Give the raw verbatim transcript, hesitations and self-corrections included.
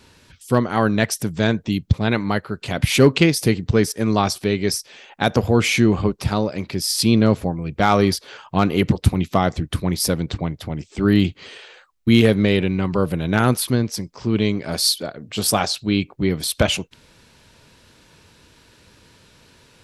From our next event, the Planet Microcap Showcase, taking place in Las Vegas at the Horseshoe Hotel and Casino, formerly Bally's, on April twenty-fifth through twenty-seventh, twenty twenty-three. We have made a number of announcements, including a, just last week, we have a special